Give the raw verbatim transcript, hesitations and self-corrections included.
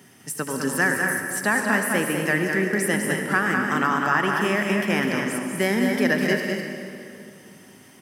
Irresistible desserts. Start by saving thirty-three percent with Prime on all body care and candles. Then get a fifty